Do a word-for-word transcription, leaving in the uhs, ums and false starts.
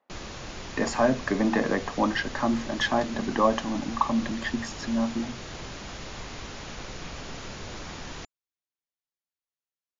Deshalb gewinnt der elektronische Kampf entscheidende Bedeutung in kommenden Kriegsszenarien.